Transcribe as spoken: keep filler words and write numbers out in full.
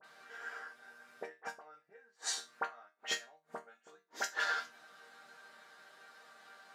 on his uh, channel eventually.